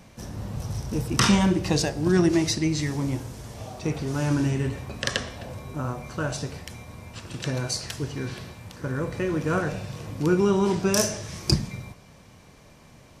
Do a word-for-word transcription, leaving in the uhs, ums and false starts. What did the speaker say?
if you can, because that really makes it easier when you take your laminated uh, plastic to task with your cutter. Okay, we got her. Wiggle it a little bit.